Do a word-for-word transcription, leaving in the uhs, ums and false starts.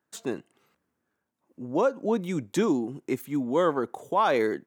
Question: what would you do if you were required